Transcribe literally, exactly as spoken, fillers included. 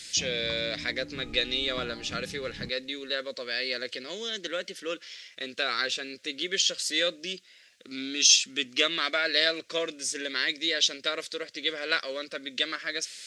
حاجات مجانية ولا مش عارف ايه والحاجات دي، ولعبة طبيعية. لكن هو دلوقتي في لول انت عشان تجيب الشخصيات دي مش بتجمع بقى اللي هي الكاردز اللي معاك دي عشان تعرف تروح تجيبها، لا هو انت بتجمع حاجة